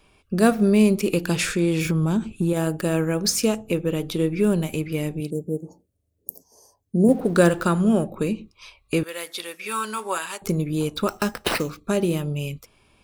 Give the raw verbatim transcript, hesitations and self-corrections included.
Gavumenti ekashwejuma yagarra busya ebiragiro byona ebyabirebereho. N'okugarukamu okwe, ebiragiro byona obwa hati nibyetwa Act of Parliament